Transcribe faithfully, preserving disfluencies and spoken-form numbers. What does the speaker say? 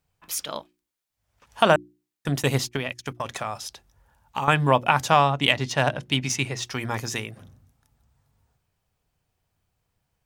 App Store. Hello, welcome to the History Extra podcast. I'm Rob Attar, the editor of B B C History magazine.